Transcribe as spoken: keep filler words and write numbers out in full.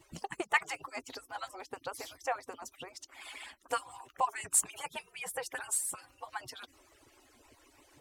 I tak dziękuję Ci, że znalazłeś ten czas i że chciałeś do nas przyjść. To powiedz mi, w jakim jesteś teraz momencie, że